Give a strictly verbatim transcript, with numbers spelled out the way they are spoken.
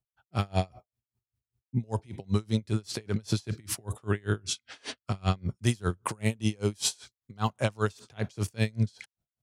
uh, more people moving to the state of Mississippi for careers. Um, these are grandiose Mount Everest types of things.